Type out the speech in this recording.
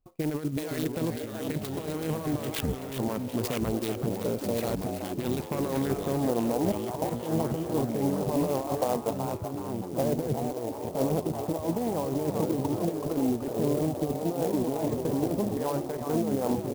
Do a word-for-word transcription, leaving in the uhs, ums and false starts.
Yine böyle bir aylık alıp hep oynamayı falan daha çok otomat. Mesela ben Gamepad'da sonra artık yıllık falan almayı sanmıyorum ben de. Ama Gamepad'da falan vardı. Evet evet. Hani üstüne aldın ya oynayı çok ilginç bir bölümüydü. Kendilerini çözdüğünü oynayordum. Bir oyuncaklarını oynamıştım.